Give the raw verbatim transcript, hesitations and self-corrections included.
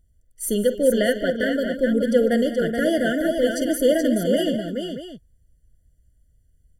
சிங்கப்பூர்ல பத்தாம் வகுப்பு முடிஞ்ச உடனே கட்டாய ராணுவ பயிற்சியில சேரணுமாமே.